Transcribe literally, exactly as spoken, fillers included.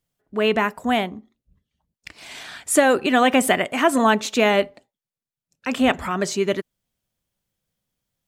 way back when. So, you know, like I said, it hasn't launched yet. I can't promise you that